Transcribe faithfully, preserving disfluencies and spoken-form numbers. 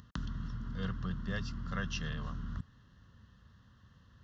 эр пэ пять карачаево.